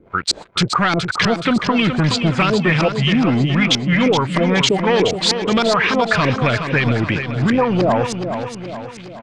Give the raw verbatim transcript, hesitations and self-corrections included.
to craft custom solutions designed to help you reach your financial goals, no matter how complex they may be. Real wealth